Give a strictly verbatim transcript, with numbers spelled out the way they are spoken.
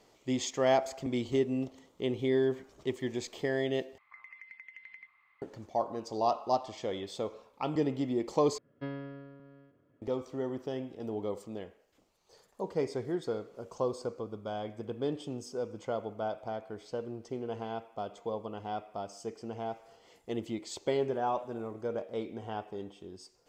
These straps can be hidden in here if you're just carrying it. Compartments, a lot, lot to show you. So I'm going to give you a close, go through everything, and then we'll go from there. Okay, so here's a, a close-up of the bag. The dimensions of the travel backpack are seventeen and a half by twelve and a half by six and a half. And if you expand it out, then it'll go to eight and a half inches.